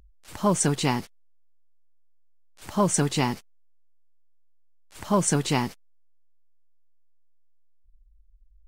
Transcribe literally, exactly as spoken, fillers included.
Pulsojet. Pulsojet. Pulsojet.